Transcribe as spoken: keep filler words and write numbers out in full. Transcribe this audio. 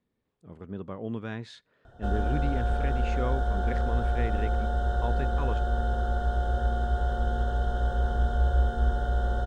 over het middelbaar onderwijs. En de Rudy en Freddy show van Brechtman en Frederik, die altijd alles